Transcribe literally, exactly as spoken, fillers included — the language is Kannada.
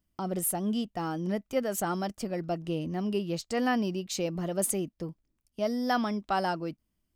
ಅವ್ರ ಸಂಗೀತ, ನೃತ್ಯದ ಸಾಮರ್ಥ್ಯಗಳ್ ಬಗ್ಗೆ ನಮ್ಗೆ ಎಷ್ಟೆಲ್ಲ ನಿರೀಕ್ಷೆ, ಭರವಸೆ ಇತ್ತು, ಎಲ್ಲ ಮಣ್ಣ್ ಪಾಲಾಗೋಯ್ತು.